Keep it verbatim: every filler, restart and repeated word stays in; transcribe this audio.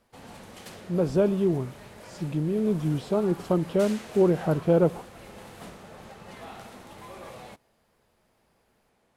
Mazal yiwen segmi i d-yusa iṭṭef amkan ur iḥerrek ara akk.